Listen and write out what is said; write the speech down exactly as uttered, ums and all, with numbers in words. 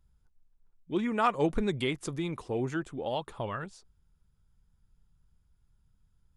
Will you not open the gates of the enclosure to all comers?